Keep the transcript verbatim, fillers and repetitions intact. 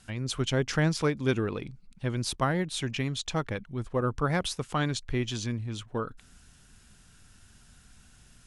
lines, which I translate literally, have inspired Sir James Tuckett with what are perhaps the finest pages in his work.